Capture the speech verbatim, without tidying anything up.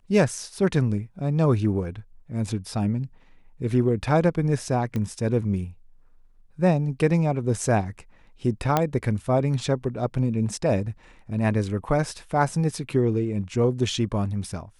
"Yes, certainly, I know he would," answered Simon, "if he were tied up in this sack instead of me." Then, getting out of the sack, he tied the confiding shepherd up in it instead, and at his request fastened it securely and drove the sheep on himself.